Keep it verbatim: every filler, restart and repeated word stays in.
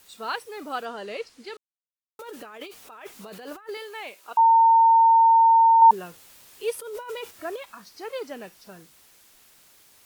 विश्वास नहीं भ रहल अछि जे हमर गाड़ीक पार्ट बदलवा लेल नहि लग। ई सुनबा में कने आश्चर्यजनक छल।